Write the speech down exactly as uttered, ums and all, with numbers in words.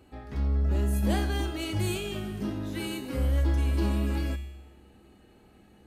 Bez tebe mi